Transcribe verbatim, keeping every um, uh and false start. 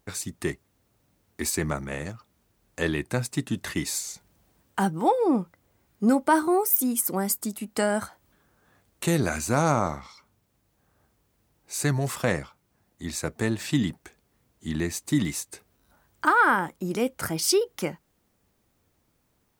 l'université. Et c'est ma mère, elle est institutrice. Ah bon? Nos parents aussi sont instituteurs. Quel hasard! C'est mon frère, il s'appelle Philippe, il est styliste. Ah, il est très chic.